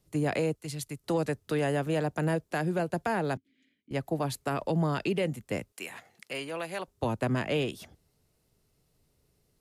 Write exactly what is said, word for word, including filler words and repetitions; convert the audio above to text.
ja eettisesti tuotettuja ja vieläpä näyttää hyvältä päällä ja kuvastaa omaa identiteettiä. Ei ole helppoa tämä ei.